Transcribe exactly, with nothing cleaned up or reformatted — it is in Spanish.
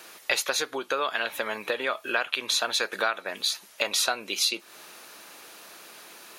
Está sepultado en el cementerio Larkin Sunset Gardens, en Sandy City.